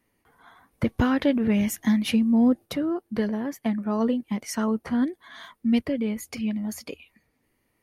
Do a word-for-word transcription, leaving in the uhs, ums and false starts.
They parted ways and she moved to Dallas, enrolling at Southern Methodist University.